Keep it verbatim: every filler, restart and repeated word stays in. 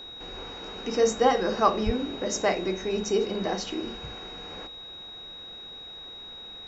because that will help you respect the creative industry